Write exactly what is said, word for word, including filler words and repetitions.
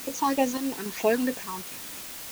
Uhrzeigersinn an folgende County.